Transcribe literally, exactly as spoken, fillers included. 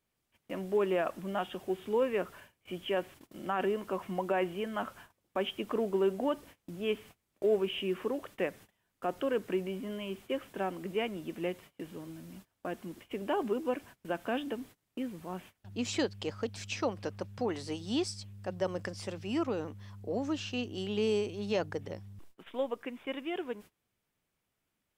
Тем более в наших условиях сейчас на рынках, в магазинах почти круглый год есть овощи и фрукты, которые привезены из тех стран, где они являются сезонными. Поэтому всегда выбор за каждым из вас. И все-таки хоть в чем-то-то польза есть, когда мы консервируем овощи или ягоды? Слово «консервирование»